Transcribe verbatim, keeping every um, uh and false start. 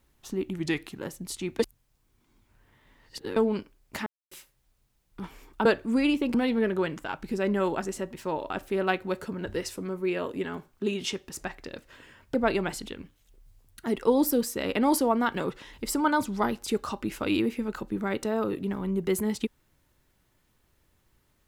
absolutely ridiculous and stupid. So don't kind of... But really think, I'm not even going to go into that because I know, as I said before, I feel like we're coming at this from a real, you know, leadership perspective. About your messaging. I'd also say, and also on that note, if someone else writes your copy for you, if you have a copywriter or, you know, in your business, you